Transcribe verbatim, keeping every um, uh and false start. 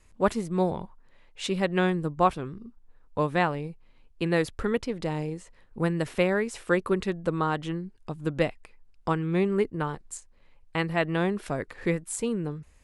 What is more, she had known the bottom, or valley, in those primitive days when the fairies frequented the margin of the beck on moonlit nights, and had known folk who had seen them.